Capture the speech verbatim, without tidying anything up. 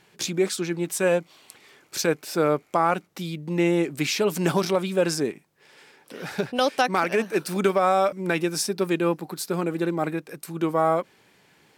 Příběh Služebnice před pár týdny vyšel v nehořlavý verzi. No tak... Margaret Atwoodová, najděte si to video, pokud jste ho neviděli, Margaret Atwoodová